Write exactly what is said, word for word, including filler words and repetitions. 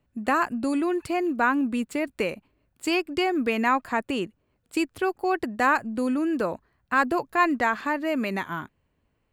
ᱫᱟᱜᱫᱩᱞᱩᱱ ᱴᱷᱮᱱ ᱵᱟᱝ ᱵᱤᱪᱟᱹᱨ ᱛᱮ ᱪᱮᱠ ᱰᱮᱢ ᱵᱮᱱᱟᱣ ᱠᱷᱟᱹᱛᱤᱨ ᱪᱤᱛᱛᱨᱚᱠᱳᱴ ᱫᱟᱜ ᱫᱩᱞᱩᱱ ᱫᱚ ᱟᱫᱚᱜ ᱠᱟᱱ ᱰᱟᱦᱟᱨ ᱨᱮ ᱢᱮᱱᱟᱜᱼᱟ ᱾